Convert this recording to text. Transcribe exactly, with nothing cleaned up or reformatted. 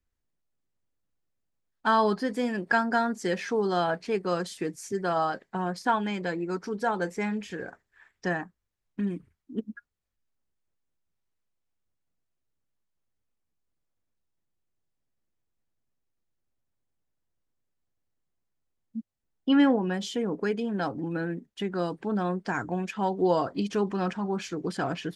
啊，我最近刚刚结束了这个学期的呃校内的一个助教的兼职，对，嗯，因为我们是有规定的，我们这个不能打工超过一周不能超过十五小时，